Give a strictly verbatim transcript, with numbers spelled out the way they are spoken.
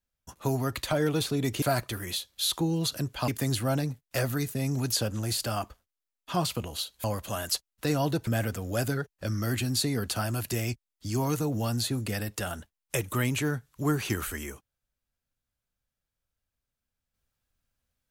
who work tirelessly to keep factories, schools, and keep things running, everything would suddenly stop. Hospitals, power plants, they all depend. No matter the weather, emergency, or time of day, you're the ones who get it done. At Grainger, we're here for you.